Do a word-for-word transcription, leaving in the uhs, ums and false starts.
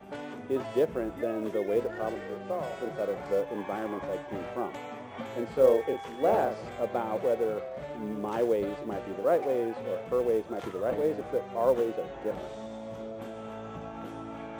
is different than the way that problems are solved inside of the environment I came from. And so it's less about whether my ways might be the right ways or her ways might be the right ways. It's that our ways are different.